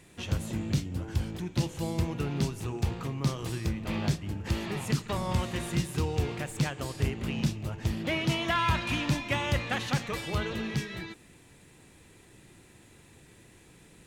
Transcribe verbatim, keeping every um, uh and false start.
Chat sublime, tout au fond de nos eaux, comme un rue dans l'abîme. Les serpents et ses eaux cascadent en déprime, et les lacs qui nous guettent à chaque coin de rue.